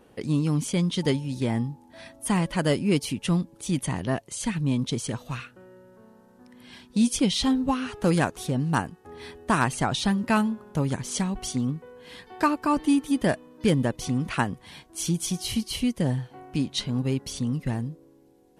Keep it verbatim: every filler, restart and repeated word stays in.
引用先知的预言，在他的乐曲中记载了下面这些话：一切山洼都要填满，大小山冈都要削平，高高低低的变得平坦，崎崎岖岖的必成为平原。